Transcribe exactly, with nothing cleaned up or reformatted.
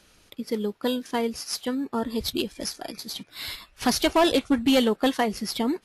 is a local file system or H D F S file system? First of all, it would be a local file system.